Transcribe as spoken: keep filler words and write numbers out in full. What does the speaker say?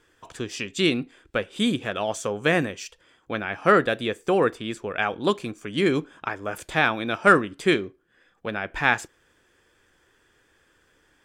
to Shi Jin, but he had also vanished. When I heard that the authorities were out looking for you, I left town in a hurry too. When I passed